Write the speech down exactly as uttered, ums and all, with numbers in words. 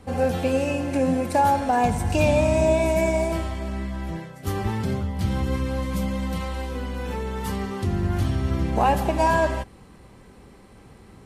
Fingers on my skin. Wiping out